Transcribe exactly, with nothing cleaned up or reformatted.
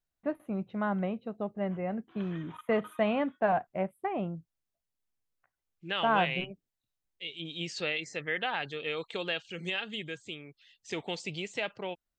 Assim, ultimamente eu tô aprendendo que sessenta é cem, Não, é. sabe? E- e Isso é, isso é verdade. É o que eu levo pra minha vida, assim. Se eu conseguir ser aprovado